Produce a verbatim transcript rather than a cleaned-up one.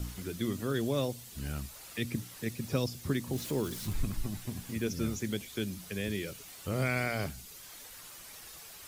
that do it very well. Yeah. It can it can tell some pretty cool stories. He just yeah. doesn't seem interested in, in any of it. Ah.